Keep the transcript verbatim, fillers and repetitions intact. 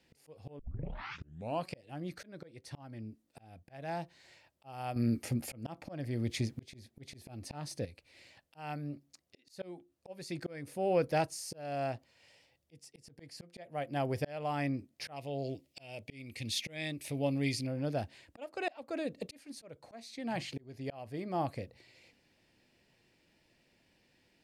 foothold market. I mean, you couldn't have got your timing uh, better um, from from that point of view, which is which is which is fantastic. Um, so obviously, going forward, that's uh, it's it's a big subject right now with airline travel uh, being constrained for one reason or another. But I've got a, I've got a, a different sort of question actually with the R V market.